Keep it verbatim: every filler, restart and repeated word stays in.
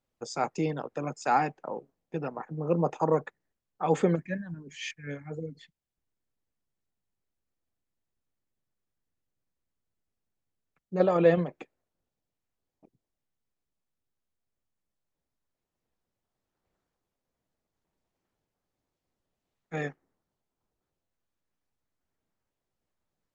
ساعتين او ثلاث ساعات او كده مع- من غير ما اتحرك، او في مكان انا مش عايز اقعد فيه. لا لا، ولا يهمك. آه،